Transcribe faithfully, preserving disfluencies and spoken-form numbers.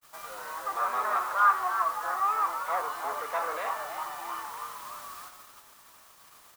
มามามาแค่มาคุยกันเลย